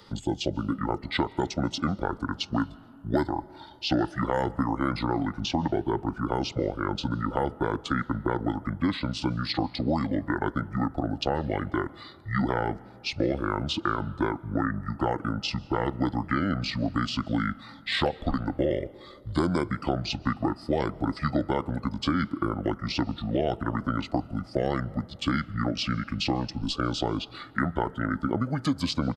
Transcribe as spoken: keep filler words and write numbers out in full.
Is that something that you have to check? That's when it's impacted. It's with weather. So if you have bigger hands, you're not really concerned about that, but if you have small hands and then you have bad tape and bad weather conditions, then you start to worry a little bit. I think you had put on the timeline that you have small hands and that when you got into bad weather games, you were basically shot-putting the ball. Then that becomes a big red flag. But if you go back and look at the tape, and like you said with Drew Lock, and everything is perfectly fine with the tape, and you don't see any concerns with his hand size impacting anything. I mean, we did this thing with